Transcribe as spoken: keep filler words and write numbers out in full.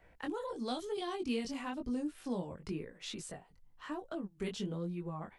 "And what a lovely idea to have a blue floor, dear," she said. "How original you are.